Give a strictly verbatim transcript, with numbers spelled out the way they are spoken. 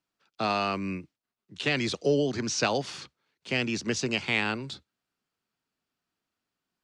Um, Candy's old himself. Candy's missing a hand.